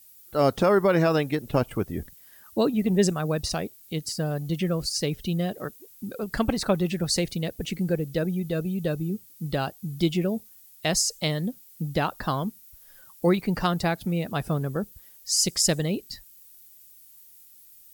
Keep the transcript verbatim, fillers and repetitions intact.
uh, tell everybody how they can get in touch with you. Well, you can visit my website. It's uh, Digital Safety Net, or the company's called Digital Safety Net, but you can go to w w w dot digital s n dot com, or you can contact me at my phone number, six seven eight